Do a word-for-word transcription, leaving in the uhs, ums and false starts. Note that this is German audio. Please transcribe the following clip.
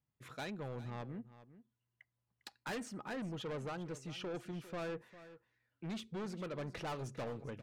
reingehauen haben. Eins in allem muss ich aber sagen, dass die Show auf jeden Fall nicht böse gemeint, aber ein klares Downgrade